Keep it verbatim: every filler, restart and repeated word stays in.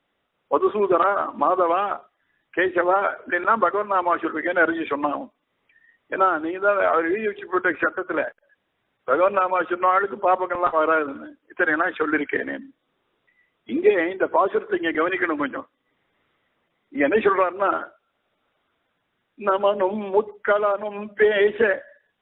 மதுசூதனா, மாதவா, கேசவா அப்படின்னா பகவன் நாமா சொல்லிருக்கேன்னு அறிஞ்சு சொன்னான். ஏன்னா நீங்க தான் அவர் எழுதி வச்சு போட்ட சட்டத்துல பகவன் நாமா சொன்ன ஆளுக்கு பாப்பங்கள்லாம் வராதுன்னு இத்தனை நான் சொல்லியிருக்கேனே. இங்கே இந்த பாசுரத்தை இங்க கவனிக்கணும் கொஞ்சம். இங்க என்ன சொல்றாருன்னா, நமனும் முட்களனும் பேச